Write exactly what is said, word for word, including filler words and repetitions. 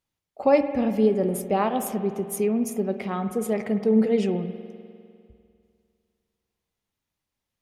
Quei pervia dallas biaras habitaziuns da vacanzas el cantun Grischun.